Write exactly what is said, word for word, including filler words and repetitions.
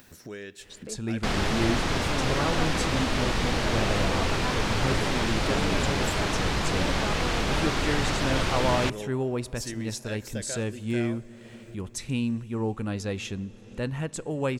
to leave a review, to allow them to locate where they are, and hopefully leave them with activity. If you're curious to know how I, through Always Better Than Yesterday, can serve you, your team, your organisation, then head to always